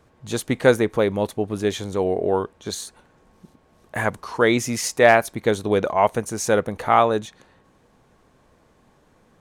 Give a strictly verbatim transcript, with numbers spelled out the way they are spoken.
just because they play multiple positions or, or just have crazy stats because of the way the offense is set up in college,